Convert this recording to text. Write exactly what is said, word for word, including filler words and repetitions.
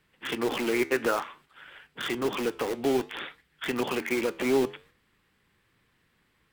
חינוך לידע, חינוך לתרבות, חינוך לקהילתיות.